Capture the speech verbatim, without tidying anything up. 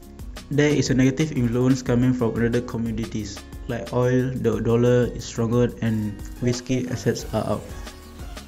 there is a negative influence coming from other commodities like oil. The dollar is stronger and risky assets are out.